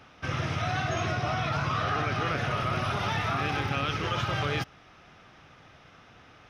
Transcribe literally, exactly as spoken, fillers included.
చూడొచ్చు చూడొచ్చు